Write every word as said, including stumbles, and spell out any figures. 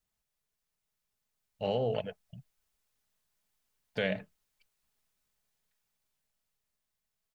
哦，我的对，